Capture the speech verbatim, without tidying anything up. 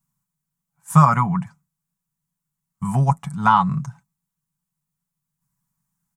Förord. Vårt land.